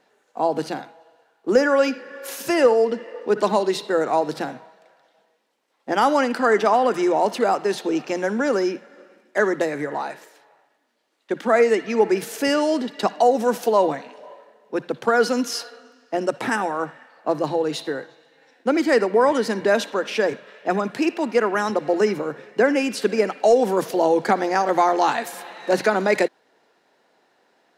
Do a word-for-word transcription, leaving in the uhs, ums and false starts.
all the time. Literally filled with the Holy Spirit all the time. And I want to encourage all of you all throughout this weekend and really every day of your life to pray that you will be filled to overflowing with the presence and the power of the Holy Spirit. Let me tell you, the world is in desperate shape. And when people get around a believer, there needs to be an overflow coming out of our life that's going to make a